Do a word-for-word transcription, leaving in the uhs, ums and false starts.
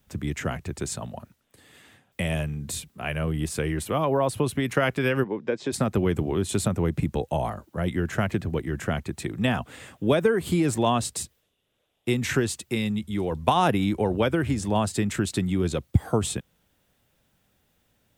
to be attracted to someone. And I know you say, you're, oh, we're all supposed to be attracted to everybody. That's just not the way the it's just not the way people are, right? You're attracted to what you're attracted to. Now, whether he has lost interest in your body or whether he's lost interest in you as a person,